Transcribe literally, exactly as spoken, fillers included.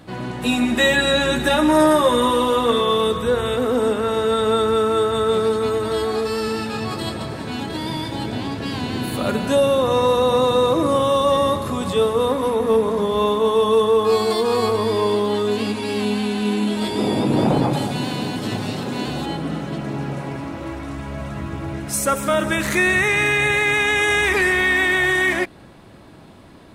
این دل دماده فردا کجایی سفر بخیر